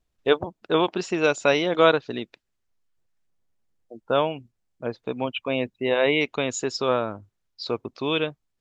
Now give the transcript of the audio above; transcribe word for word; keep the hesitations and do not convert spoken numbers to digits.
Eu vou, eu vou precisar sair agora, Felipe. Então, mas foi bom te conhecer aí, conhecer sua, sua cultura.